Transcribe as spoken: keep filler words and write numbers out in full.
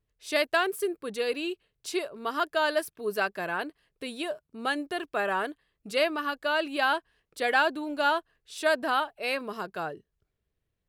شیطان سٕنٛدۍ پُجٲری چھِ مہاکالَس پوٗزا کران تہٕ یہِ منتر پران جے مہاکال یا چڑھاودونگا شردھا اے مہاکال۔